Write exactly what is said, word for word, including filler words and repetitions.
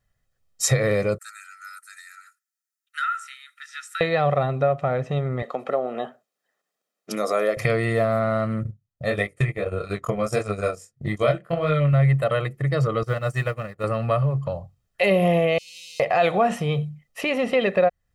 Severo tener una batería. No, sí, pues yo estoy ahorrando para ver si me compro una. No sabía que habían eléctricas. ¿Cómo es eso? O sea, es igual como de una guitarra eléctrica, solo suena así, la conectas a un bajo, como. Eh, Algo así. Sí, sí, sí, literal.